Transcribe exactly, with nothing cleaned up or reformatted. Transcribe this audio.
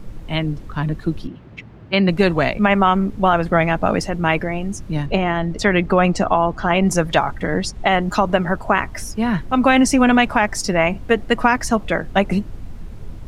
and kind of kooky in the good way. My mom, while I was growing up, always had migraines yeah. and started going to all kinds of doctors and called them her quacks. Yeah. I'm going to see one of my quacks today, but the quacks helped her. Like